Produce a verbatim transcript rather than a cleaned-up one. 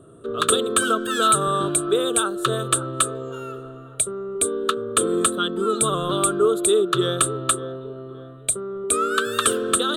When you pull up, pull up, better say. You can do more, no stay there.